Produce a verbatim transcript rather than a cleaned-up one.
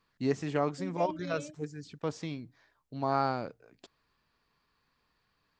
E esses jogos envolvem as Entendi. coisas, tipo assim, uma